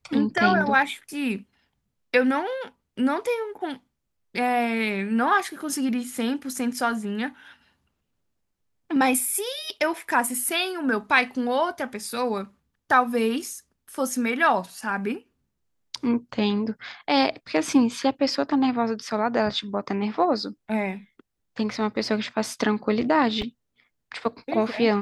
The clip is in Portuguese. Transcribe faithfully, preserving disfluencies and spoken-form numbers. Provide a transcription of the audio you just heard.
Então, eu Entendo. acho que eu não, não tenho. com- é, não acho que conseguiria ir cem por cento sozinha. Mas se eu ficasse sem o meu pai com outra pessoa, talvez fosse melhor, sabe? Entendo. É, porque assim, se a pessoa tá nervosa do seu lado, ela te bota nervoso. É. Tem que ser uma pessoa que te faça tranquilidade, tipo, com Pois é. confiança.